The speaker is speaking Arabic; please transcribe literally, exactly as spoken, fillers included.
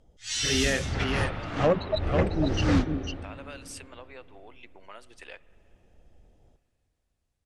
ريال ريال تعالى بقى للسم الابيض وقول لي بمناسبه الاكل.